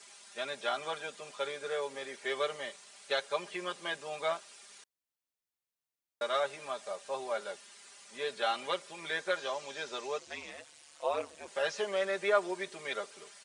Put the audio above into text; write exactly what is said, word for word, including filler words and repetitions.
यानी जानवर जो तुम खरीद रहे हो मेरी फेवर में, क्या कम कीमत में दूंगा? दराहिमा का फहुवा लक, ये जानवर तुम लेकर जाओ, मुझे जरूरत नहीं है, और जो पैसे मैंने दिया वो भी तुम ही रख लो।